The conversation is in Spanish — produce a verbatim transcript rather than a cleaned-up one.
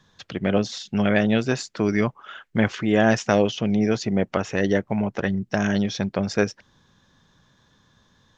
Los primeros nueve años de estudio me fui a Estados Unidos y me pasé allá como treinta años, entonces